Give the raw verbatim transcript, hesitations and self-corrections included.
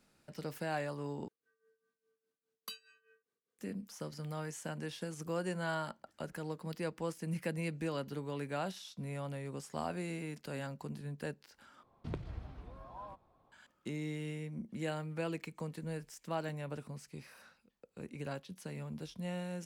trofeja u s obzirom na ovih sedamdeset šest godina, od kad Lokomotiva postoji, nikad nije bila drugoligaš, ni ona u Jugoslaviji, to je jedan kontinuitet i jedan veliki kontinuitet stvaranja vrhunskih igračica i ondašnje